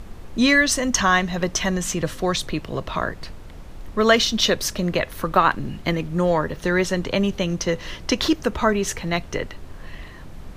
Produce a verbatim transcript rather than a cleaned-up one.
Years and time have a tendency to force people apart. Relationships can get forgotten and ignored if there isn't anything to, to keep the parties connected.